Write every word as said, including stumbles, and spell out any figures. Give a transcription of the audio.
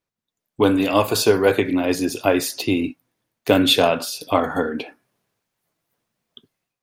When the officer recognizes Ice-T, gunshots are heard.